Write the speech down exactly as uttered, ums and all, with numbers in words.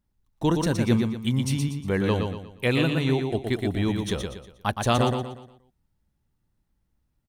കുറച്ചധികം ഇഞ്ചി, വെള്ളവും എള്ളെണ്ണയോ ഒക്കെ ഉപയോഗിച്ച് അച്ചാറോ